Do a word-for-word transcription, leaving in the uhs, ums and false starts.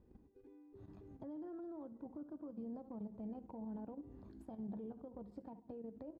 എന്നിട്ട് നമ്മൾ നോട്ട്ബുക്കൊക്കെ പൊതിയുന്ന പോലെ തന്നെ കോർണറും സെൻറ്ററിലൊക്കെ കുറച്ച് കട്ട് ചെയ്തിട്ട്